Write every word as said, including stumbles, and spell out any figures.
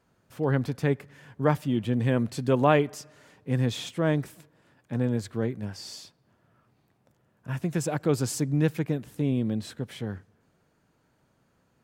for him, to take refuge in him, to delight in his strength and in his greatness. And I think this echoes a significant theme in Scripture.